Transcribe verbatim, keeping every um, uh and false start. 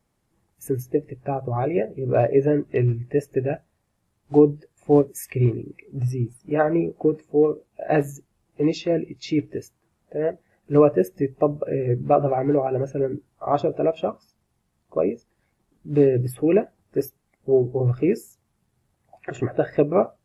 السنسيتيفيتي بتاعته عالية، يبقى إذا التست ده good for screening disease، يعني good for as initial cheap test. تمام، اللي هو تيست يطبق بقدر أعمله على مثلا عشرة آلاف شخص كويس بسهولة، تيست ورخيص مش محتاج خبرة